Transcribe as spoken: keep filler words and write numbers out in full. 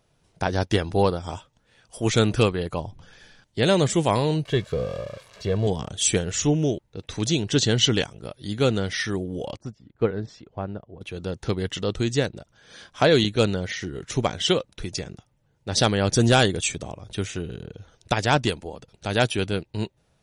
大家点播的哈，呼声特别高。颜亮的书房这个节目啊，选书目的途径之前是两个，一个呢是我自己个人喜欢的，我觉得特别值得推荐的，还有一个呢是出版社推荐的。那下面要增加一个渠道了，就是大家点播的，大家觉得嗯